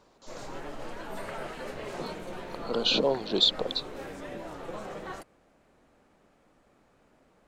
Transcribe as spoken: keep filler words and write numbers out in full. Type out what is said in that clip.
Хорошо, ложись спать.